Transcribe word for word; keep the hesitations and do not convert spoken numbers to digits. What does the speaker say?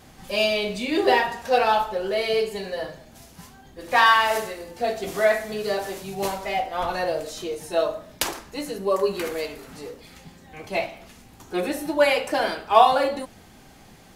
And you have to cut off the legs and the, the thighs and cut your breast meat up if you want that and all that other shit. So this is what we get ready to do. Okay. Because this is the way it comes. All they do